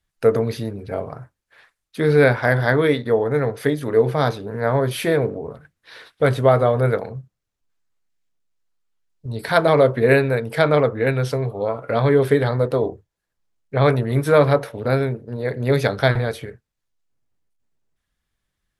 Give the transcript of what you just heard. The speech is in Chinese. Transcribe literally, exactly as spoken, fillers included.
的东西，你知道吧？就是还还会有那种非主流发型，然后炫舞，乱七八糟那种。你看到了别人的，你看到了别人的生活，然后又非常的逗，然后你明知道他土，但是你你又想看下去。